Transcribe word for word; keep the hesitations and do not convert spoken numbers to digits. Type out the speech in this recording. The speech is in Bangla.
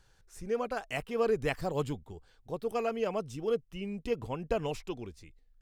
সিনেমাটা একেবারে দেখার অযোগ্য। গতকাল আমি আমার জীবনের তিনটে ঘন্টা নষ্ট করেছি।